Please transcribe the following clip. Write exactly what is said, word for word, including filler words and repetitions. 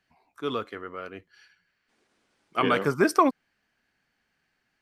Good luck, everybody. I'm like, Yeah. 'cause this don't